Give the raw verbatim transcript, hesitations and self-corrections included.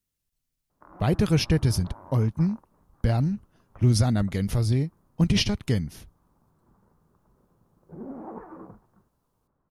Weitere Städte sind Olten, Bern, Lausanne am Genfersee und die Stadt Genf.